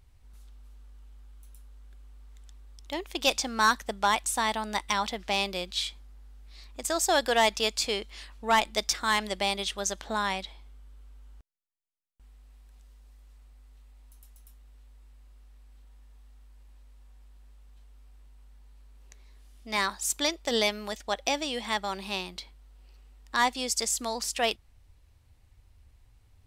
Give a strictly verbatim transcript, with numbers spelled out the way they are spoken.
Don't forget to mark the bite side on the outer bandage. It's also a good idea to write the time the bandage was applied. Now, splint the limb with whatever you have on hand. I've used a small straight